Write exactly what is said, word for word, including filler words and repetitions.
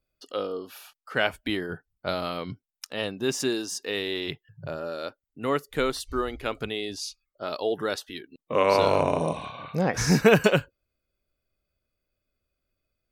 of craft beer. Um, and this is a uh, North Coast Brewing Company's uh, Old Rasputin. Oh, so. Nice.